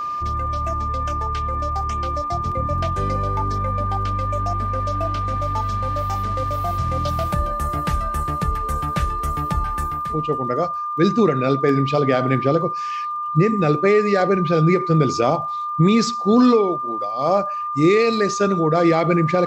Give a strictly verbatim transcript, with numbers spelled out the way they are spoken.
కూర్చోకుండా వెళ్తూ రండి నలభై ఐదు నిమిషాలకు యాభై నిమిషాలకు. నేను నలభై ఐదు యాభై నిమిషాలు ఎందుకు చెప్తాను తెలుసా? మీ స్కూల్లో కూడా ఏ లెసన్ కూడా యాభై నిమిషాల